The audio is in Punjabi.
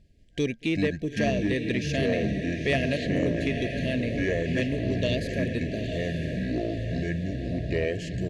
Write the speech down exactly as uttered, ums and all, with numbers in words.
ਤੁਰਕੀ ਦੇ ਭੂਚਾਲ ਦੇ ਦ੍ਰਿਸ਼ਾਂ ਨੇ, ਭਿਆਨਕ ਮਨੁੱਖੀ ਦੁੱਖਾਂ ਨੇ ਮੈਨੂੰ ਉਦਾਸ ਕਰ ਦਿੱਤਾ ਹੈ।